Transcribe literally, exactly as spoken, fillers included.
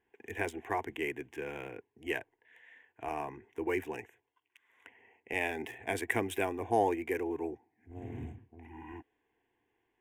it hasn't propagated uh, yet, um, the wavelength. And as it comes down the hall, you get a little